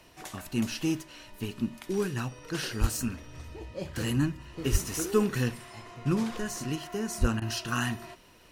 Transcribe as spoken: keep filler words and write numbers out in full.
auf dem steht, wegen Urlaub geschlossen. Drinnen ist es dunkel, nur das Licht der Sonnenstrahlen